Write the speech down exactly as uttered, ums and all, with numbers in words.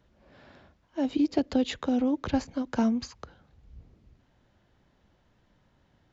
авито точка ру краснокамск